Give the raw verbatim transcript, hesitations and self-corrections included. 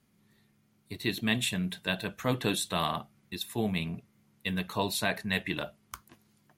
It is mentioned that a protostar is forming in the Coalsack Nebula.